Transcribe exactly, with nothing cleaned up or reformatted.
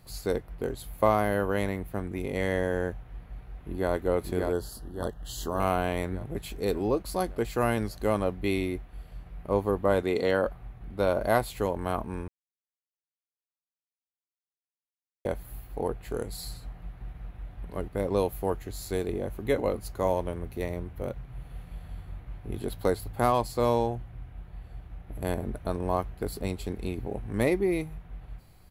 sick. There's fire raining from the air. You gotta go to got, this like shrine, which it looks like the shrine's gonna be over by the air, the Astral Mountain fortress, like that little fortress city. I forget what it's called in the game, but you just place the Palisol and unlock this ancient evil. Maybe